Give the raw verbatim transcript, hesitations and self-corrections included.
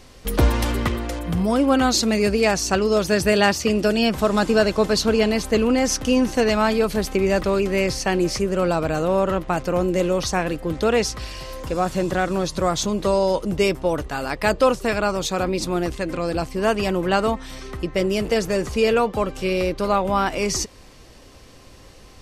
Muy buenos mediodías, saludos desde la sintonía informativa de COPE Soria en este lunes quince de mayo, festividad hoy de San Isidro Labrador, patrón de los agricultores, que va a centrar nuestro asunto de portada. catorce grados ahora mismo en el centro de la ciudad, día nublado y pendientes del cielo porque toda agua es